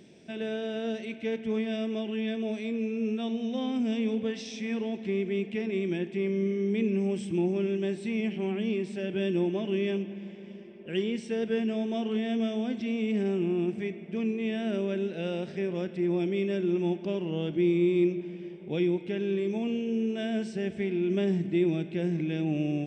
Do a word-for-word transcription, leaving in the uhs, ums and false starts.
الملائكة يا مريم إن الله يبشرك بكلمة منه اسمه المسيح عيسى بن مريم عيسى بن مريم وجيها في الدنيا والآخرة ومن المقربين ويكلم الناس في المهد وكهلا